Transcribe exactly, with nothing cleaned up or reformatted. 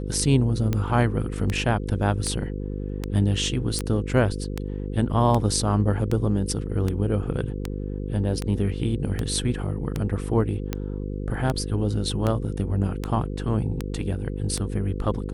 The scene was on the high road from Shap to Vavasor, and as she was still dressed in all the somber habiliments of early widowhood, and as neither he nor his sweetheart were under forty, perhaps it was as well that they were not caught toying together in so very public